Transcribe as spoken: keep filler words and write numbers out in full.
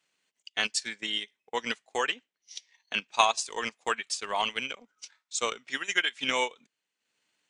and to the organ of Cordy, and pass the organ of Cordy to the round window. So it'd be really good if you know